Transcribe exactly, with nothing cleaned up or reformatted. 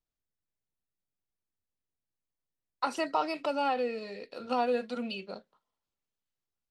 Há sempre alguém para dar, eh, dar a dormida.